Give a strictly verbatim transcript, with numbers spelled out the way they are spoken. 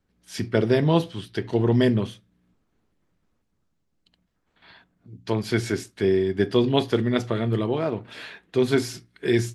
Si perdemos, pues te cobro menos. Entonces, este, de todos modos terminas pagando el abogado. Entonces,